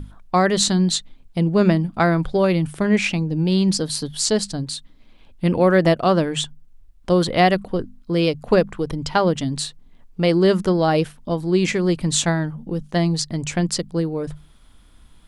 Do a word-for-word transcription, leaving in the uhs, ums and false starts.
artisans, and women are employed in furnishing the means of subsistence in order that others, those adequately equipped with intelligence, may live the life of leisurely concern with things intrinsically worth.